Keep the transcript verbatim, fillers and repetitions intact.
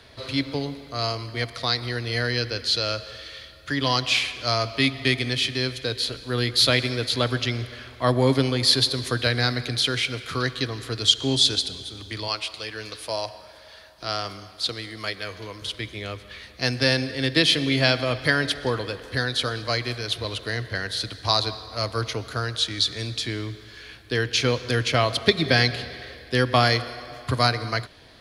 People, um, we have a client here in the area that's uh, pre-launch, uh, big, big initiative that's really exciting, that's leveraging our Wovenly system for dynamic insertion of curriculum for the school systems. It'll be launched later in the fall. Um, some of you might know who I'm speaking of. And then in addition, we have a parents portal that parents are invited, as well as grandparents, to deposit uh, virtual currencies into their, ch their child's piggy bank, thereby providing a micro